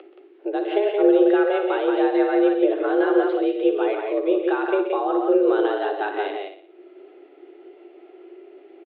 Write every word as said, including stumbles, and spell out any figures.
दक्षिण अमेरिका में पाई जाने वाली पिरान्हा मछली की बाइट को भी काफी पावरफुल माना जाता है।